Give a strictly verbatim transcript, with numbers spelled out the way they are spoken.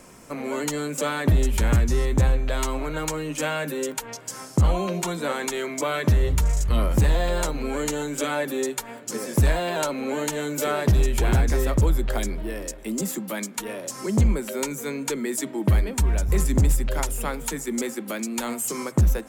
I'm on your side, shady, down down when I'm on shady. I won't put on him body. Say I'm on your side. Missy say I'm on your side, shady. Kasa Ozikan, yeah, and Yisuban, yeah. When you mazans and the Messy Buban, is the Missy Car Swan says the Messy Ban, now so much as I